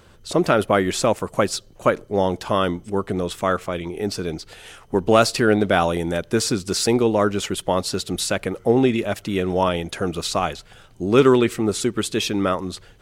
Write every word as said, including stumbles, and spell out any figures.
sometimes by yourself for quite quite long time working those firefighting incidents. We're blessed here in the Valley in that this is the single largest response system, second only to F D N Y in terms of size. Literally from the Superstition Mountains